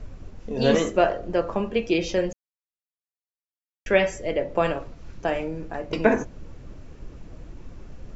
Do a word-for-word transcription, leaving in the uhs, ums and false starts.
Is it? But the complications, stress at that point of time, I think. Depends.